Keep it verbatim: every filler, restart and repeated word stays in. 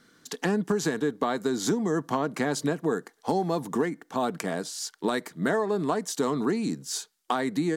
And presented by the Zoomer Podcast Network, home of great podcasts like Marilyn Lightstone Reads, Idea